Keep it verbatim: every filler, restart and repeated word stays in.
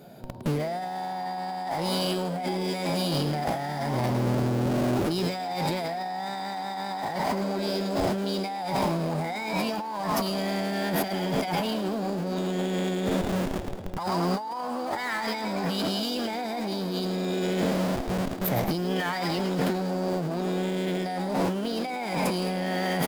يا أيها الذين آمنوا إذا جاءكم المؤمنات مهاجرات فامتحنوهن الله أعلم بإيمانهن فإن علمتموهن مؤمنات